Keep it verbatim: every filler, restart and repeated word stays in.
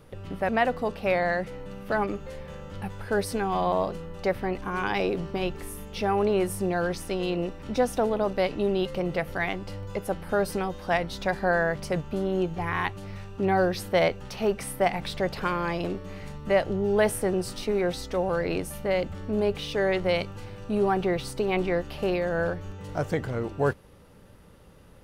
The medical care from a personal, different eye makes Joni's nursing just a little bit unique and different. It's a personal pledge to her to be that nurse that takes the extra time, that listens to your stories, that makes sure that you understand your care. I think I work